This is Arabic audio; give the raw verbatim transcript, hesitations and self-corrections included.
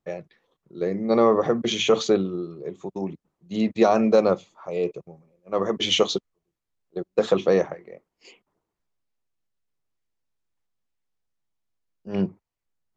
يعني لان انا ما بحبش الشخص ال- الفضولي. دي دي عندنا في حياتي عموما، يعني انا ما بحبش الشخص اللي بيتدخل في اي حاجه يعني. امم